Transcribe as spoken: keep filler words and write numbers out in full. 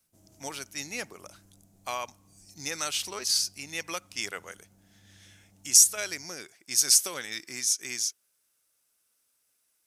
может, и не было, а не нашлось и не блокировали. И стали мы из Эстонии, из, из